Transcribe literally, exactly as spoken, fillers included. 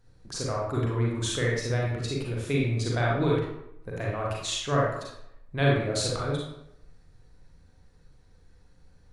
that are good or evil spirits have any particular feelings about wood, that they like it stroked? Nobody, I suppose.